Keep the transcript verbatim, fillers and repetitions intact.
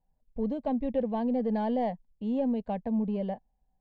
புது கம்ப்யூட்டர் வாங்கினதுனால இஎம்ஐ கட்ட முடியல.